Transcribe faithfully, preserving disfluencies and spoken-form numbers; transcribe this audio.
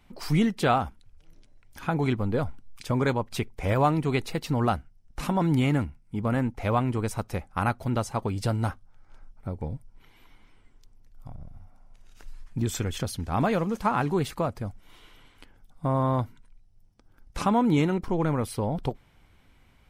구 일자 한국일보인데요. 정글의 법칙, 대왕족의 채취 논란, 탐험 예능, 이번엔 대왕족의 사태, 아나콘다 사고 잊었나? 라고 어, 뉴스를 실었습니다. 아마 여러분들 다 알고 계실 것 같아요. 어, 탐험 예능 프로그램으로서 독,